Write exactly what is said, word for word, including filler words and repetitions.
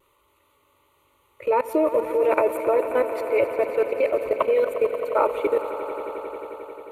Klasse und wurde als Leutnant der Infanterie aus dem Heeresdienst verabschiedet.